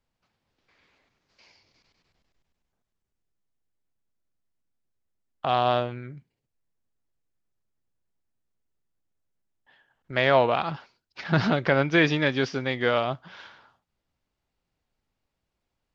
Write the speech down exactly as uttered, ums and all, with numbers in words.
嗯，没有吧？可能最新的就是那个